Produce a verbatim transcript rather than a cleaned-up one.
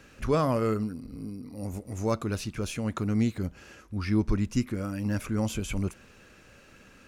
Euh, on voit que la situation économique ou géopolitique a une influence sur notre